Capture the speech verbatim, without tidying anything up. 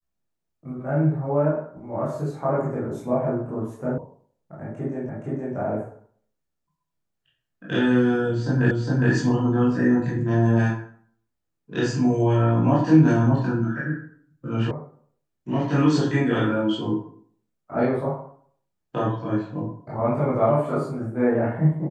من هو مؤسس حركة الإصلاح البروتستاني؟ أكيد أنت أكيد أنت عارف. أه استنى استنى اسمه الراجل دوت تقريبا كان آه، اسمه آه، مارتن آه، مارتن حاجة، ولا مش هو؟ مارتن لوثر كينج ولا مش هو؟ أيوه صح. طب طيب. هو أنت ما تعرفش أصلا إزاي يعني؟